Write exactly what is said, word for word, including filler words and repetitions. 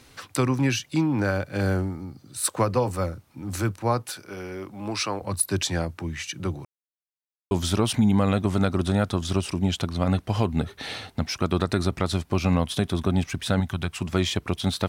to również inne y, składowe wypłat y, muszą od stycznia pójść do góry. Wzrost minimalnego wynagrodzenia to wzrost również tak zwanych pochodnych. Na przykład dodatek za pracę w porze nocnej to zgodnie z przepisami kodeksu dwadzieścia procent stawki